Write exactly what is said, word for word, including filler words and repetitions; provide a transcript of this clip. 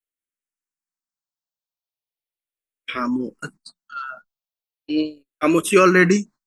खामो खामोशी ऑलरेडी